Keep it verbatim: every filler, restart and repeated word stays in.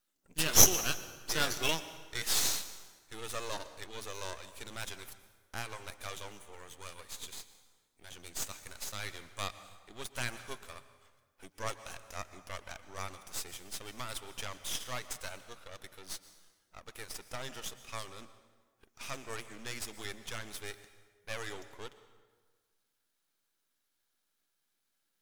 Yeah, I saw that. Sounds yeah. a lot. It's, it was a lot. It was a lot. You can imagine if, how long that goes on for as well. It's just, imagine being stuck in that stadium. But it was Dan Hooker who broke that, who broke that run of decisions. So we might as well jump straight to Dan Hooker because up against a dangerous opponent, Hungary, who needs a win, James Vick, very awkward.